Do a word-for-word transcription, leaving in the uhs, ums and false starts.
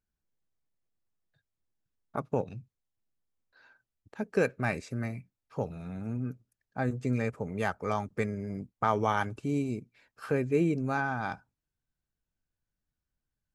ครับผมถ้าเกิดใหม่ใช่ไหมผมเอาจริงๆเลยผมอยากลองเป็นปลาวาฬที่เคยได้ยินว่า